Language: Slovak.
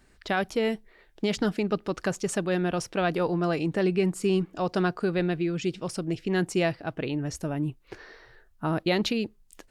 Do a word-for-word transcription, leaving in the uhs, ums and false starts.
Čaute. V dnešnom Finbot podcaste sa budeme rozprávať o umelej inteligencii, o tom, ako ju vieme využiť v osobných financiách a pri investovaní. Janči,